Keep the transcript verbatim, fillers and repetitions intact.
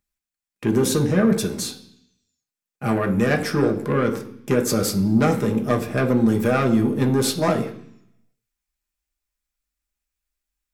to this inheritance. Our natural birth gets us nothing of heavenly value in this life.